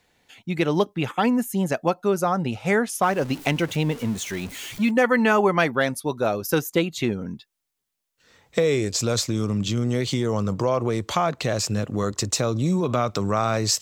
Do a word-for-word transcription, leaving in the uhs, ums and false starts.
You get a look behind the scenes at what goes on the hair side of the entertainment industry. You never know where my rants will go, so stay tuned. Hey, it's Leslie Odom Junior here on the Broadway Podcast Network to tell you about the rise,